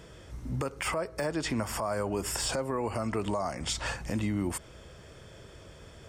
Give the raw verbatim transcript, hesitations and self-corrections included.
But try editing a file with several hundred lines, and you will